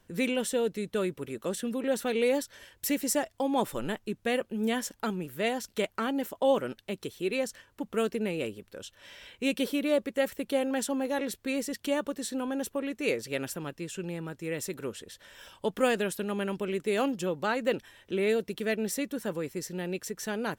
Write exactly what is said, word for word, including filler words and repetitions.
δήλωσε ότι το Υπουργικό Συμβούλιο Ασφαλείας ψήφισε ομόφωνα υπέρ μιας αμοιβαίας και άνευ όρων εκεχηρίας που πρότεινε η Αίγυπτος. Η εκεχηρία επιτεύχθηκε εν μέσω μεγάλης πίεσης και από τις Ηνωμένες Πολιτείες για να σταματήσουν οι αιματηρές συγκρούσεις. Ο πρόεδρος των Ηνωμένων Πολιτειών, Τζο Μπάιντεν, λέει ότι η κυβέρνησή του θα βοηθήσει να ανοίξει ξανά